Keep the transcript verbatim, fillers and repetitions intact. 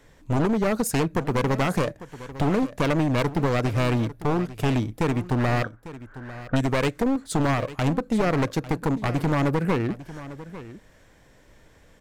முழுமையாக செயல்பட்டு வருவதாக துணை தலைமை மருத்துவ அதிகாரி போல் கெலி தெரிவித்துள்ளார். இதுவரைக்கும் சுமார் ஐம்பத்தி ஆறு லட்சத்துக்கும் அதிகமானவர்கள்